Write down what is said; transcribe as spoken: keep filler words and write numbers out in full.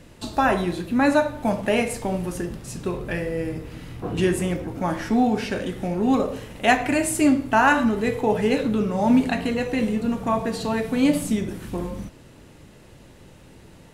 País, o que mais acontece, como você citou é, de exemplo com a Xuxa e com o Lula, é acrescentar no decorrer do nome aquele apelido no qual a pessoa é conhecida. Foram